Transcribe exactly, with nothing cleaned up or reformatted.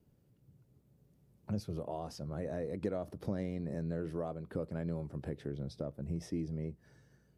This was awesome. I, I get off the plane, and there's Robin Cook, and I knew him from pictures and stuff, and he sees me,